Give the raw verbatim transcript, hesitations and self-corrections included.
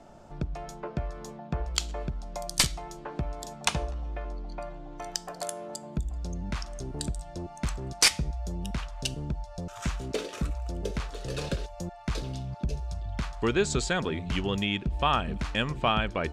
For this assembly, you will need five M five by